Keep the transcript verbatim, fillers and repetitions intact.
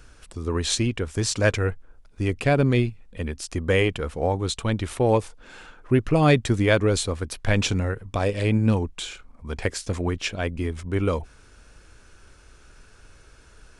To the receipt of this letter, the Academy, in its debate of August twenty-fourth, replied to the address of its pensioner by a note, the text of which I give below.